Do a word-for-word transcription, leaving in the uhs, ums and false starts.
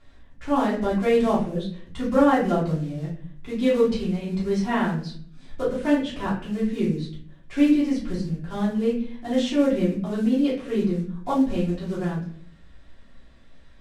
tried by great offers to bribe Laudonnière to give Outina into his hands, but the French captain refused, treated his prisoner kindly, and assured him of immediate freedom on payment of the ransom.